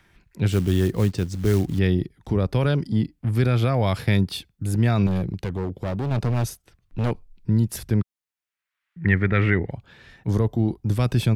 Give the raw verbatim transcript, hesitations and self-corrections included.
żeby jej ojciec był jej kuratorem i wyrażała chęć zmiany tego układu, natomiast no, nic w tym nie wydarzyło. W roku dwa tysiące